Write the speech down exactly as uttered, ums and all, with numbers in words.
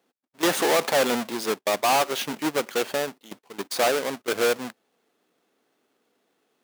Wir verurteilen diese barbarischen Übergriffe, die Polizei und Behörden